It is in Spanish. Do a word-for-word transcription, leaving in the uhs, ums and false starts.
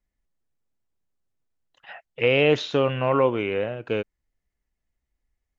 Eso no lo vi, ¿eh? Que